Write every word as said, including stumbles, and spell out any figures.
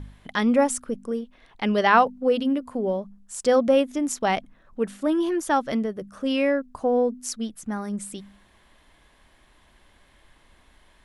undress quickly, and without waiting to cool, still bathed in sweat, would fling himself into the clear, cold, sweet-smelling sea.